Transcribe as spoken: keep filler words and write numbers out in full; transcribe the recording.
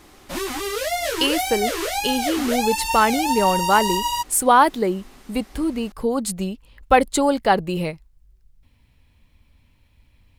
ਇਹ ਫ਼ਿਲਮ ਇਹੀ ਮੂੰਹ ਵਿੱਚ ਪਾਣੀ ਲਿਆਉਣ ਵਾਲੇ ਸੁਆਦ ਲਈ ਵਿਥੂ ਦੀ ਖੋਜ ਦੀ ਪੜਚੋਲ ਕਰਦੀ ਹੈ।